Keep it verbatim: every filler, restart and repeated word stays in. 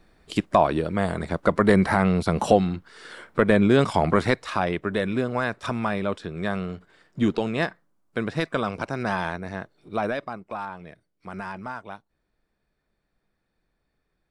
คิดต่อเยอะมากนะครับกับประเด็นทางสังคมประเด็นเรื่องของประเทศไทยประเด็นเรื่องว่าทำไมเราถึงยังอยู่ตรงเนี้ยเป็นประเทศกำลังพัฒนานะฮะรายได้ปานกลางเนี่ยมานานมากแล้ว